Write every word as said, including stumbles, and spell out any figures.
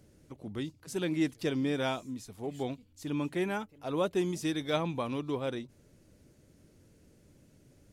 kubai kasalange yetkel mera misafo bon silman kaina alwata mi sai daga hambano do harai